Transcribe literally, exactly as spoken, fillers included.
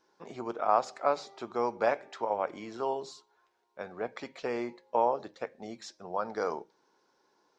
he would ask us to go back to our easels and replicate all the techniques in one go.